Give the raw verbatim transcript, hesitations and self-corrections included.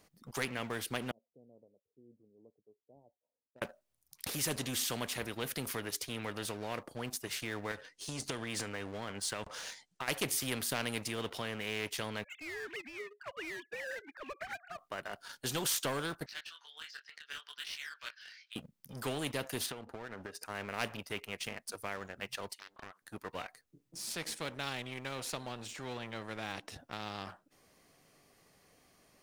great numbers, might not stand out on a page when you look at those stats, but he's had to do so much heavy lifting for this team where there's a lot of points this year where he's the reason they won. So I could see him signing a deal to play in the A H L next year, maybe a couple years there and become a backup. But uh, there's no starter potential goalies, I think, available this year. But he, goalie depth is so important at this time, and I'd be taking a chance if I were an N H L team on Cooper Black. Six foot nine, you know someone's drooling over that. Uh,